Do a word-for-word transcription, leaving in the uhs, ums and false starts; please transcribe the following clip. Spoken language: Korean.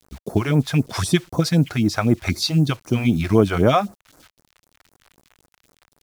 고령층 구십 퍼센트 이상의 백신 접종이 이루어져야